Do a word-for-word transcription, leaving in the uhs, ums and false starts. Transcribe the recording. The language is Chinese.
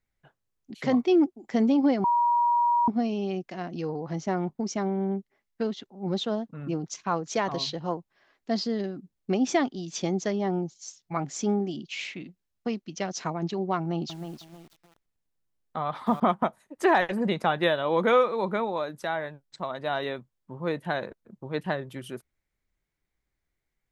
是吗？肯定肯定会有会呃有很像互相，就是我们说嗯，有吵架的好，时候，但是没像以前这样往心里去，会比较吵完就忘那种。啊，哈哈哈，这还是挺常见的。我跟我跟我家人吵完架也不会太不会太就是